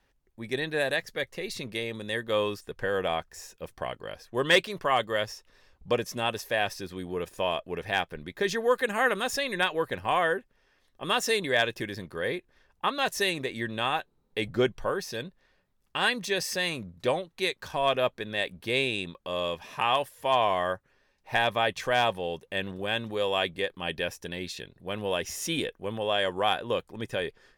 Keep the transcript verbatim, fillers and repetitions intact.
we get into that expectation game, and there goes the paradox of progress. We're making progress, but it's not as fast as we would have thought would have happened because you're working hard. I'm not saying you're not working hard. I'm not saying your attitude isn't great. I'm not saying that you're not a good person. I'm just saying don't get caught up in that game of how far have I traveled and when will I get my destination? When will I see it? When will I arrive? Look, let me tell you,